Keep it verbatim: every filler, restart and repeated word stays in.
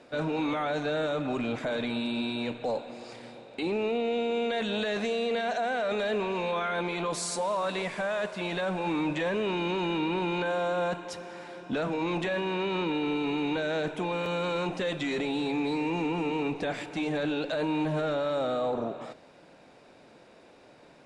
لهم عذاب الحريق إن الذين آمنوا وعملوا الصالحات لهم جنات لهم جنات تجري من تحتها الأنهار